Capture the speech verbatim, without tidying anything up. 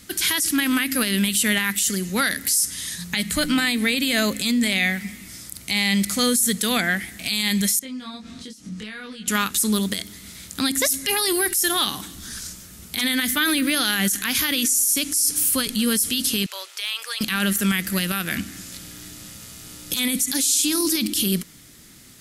test my microwave and make sure it actually works. I put my radio in there and close the door, and the signal just barely drops a little bit. I'm like, this barely works at all. And then I finally realized I had a six-foot U S B cable dangling out of the microwave oven. And it's a shielded cable.